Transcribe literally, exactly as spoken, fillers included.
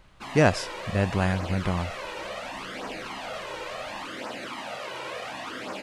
Yes, Ned Land went on.